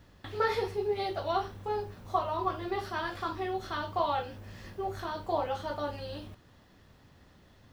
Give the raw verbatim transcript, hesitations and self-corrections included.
ไม่พี่เมย์แต่ว่าขอร้องก่อนได้ไหมคะทำให้ลูกค้าก่อนลูกค้าโกรธแล้วค่ะตอนนี้